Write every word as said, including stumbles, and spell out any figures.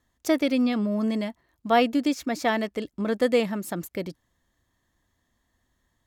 ഉച്ചതിരിഞ്ഞ് മൂന്നിന് വൈദ്യുതി ശ്മശാനത്തിൽ മൃതദേഹം സംസ്കരിച്ചു.